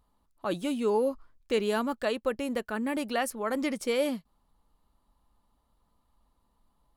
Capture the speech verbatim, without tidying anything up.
அய்யய்யோ, தெரியாம கைப்பட்டு இந்த கண்ணாடி கிளாஸ் உடைஞ்சிடுச்சே.